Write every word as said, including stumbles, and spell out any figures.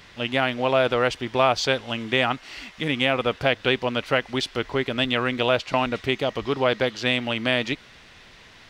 Going well over Ashby Blast, settling down, getting out of the pack deep on the track. Whisper Quick, and then Yaringa Lass trying to pick up a good way back. Zamley Magic.